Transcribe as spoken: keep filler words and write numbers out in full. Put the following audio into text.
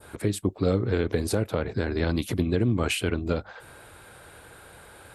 Facebook'la benzer tarihlerde, yani iki binlerin başlarında